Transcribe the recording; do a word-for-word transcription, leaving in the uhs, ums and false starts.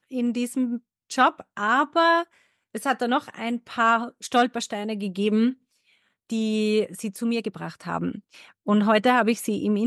in diesem Job, aber es hat da noch ein paar Stolpersteine gegeben, die sie zu mir gebracht haben. Und heute habe ich sie im